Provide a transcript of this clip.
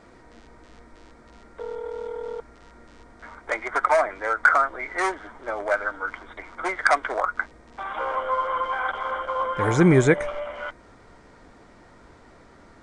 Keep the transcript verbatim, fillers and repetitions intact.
Thank you for calling. There currently is no weather emergency. Please come to work. There's the music.